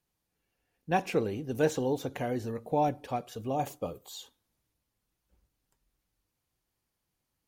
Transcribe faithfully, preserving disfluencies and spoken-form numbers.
Naturally, the vessel also carries the required types of lifeboats.